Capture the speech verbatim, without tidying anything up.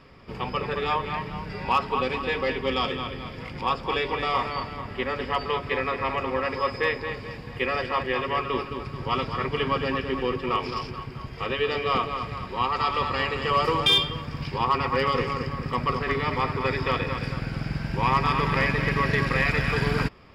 కంపల్సరిగా మాస్క్ ధరించే బయటకు వెళ్ళాలి. మాస్క్ లేకుండా కిరాణా షాప్లో కిరాణా సామాన్లు కొనడానికి వస్తే కిరాణా షాప్ యజమానులు వాళ్ళకు సరుకులు ఇవ్వద్దని చెప్పి కోరుచున్నాం. అదేవిధంగా వాహనాల్లో ప్రయాణించేవారు వాహన డ్రైవర్ కంపల్సరీగా మాస్క్ ధరించాలి. వాహనాల్లో ప్రయాణించేటువంటి ప్రయాణికులకు